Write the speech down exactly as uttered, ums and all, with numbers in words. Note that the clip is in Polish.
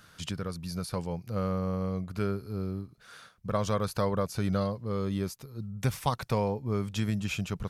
Widzicie teraz biznesowo, gdy branża restauracyjna jest de facto w dziewięćdziesiąt procent